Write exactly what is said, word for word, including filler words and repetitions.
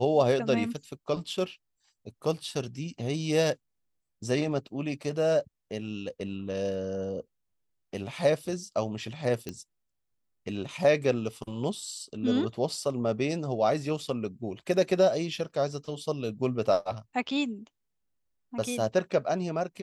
هو هيقدر تمام. يفيد في الكالتشر. الكالتشر دي هي زي ما تقولي كده ال ال الحافز، او مش الحافز، الحاجة اللي في النص اللي امم بتوصل ما بين هو عايز يوصل للجول. كده كده اي شركة عايزة توصل للجول بتاعها، اكيد بس اكيد. هتركب انهي مركب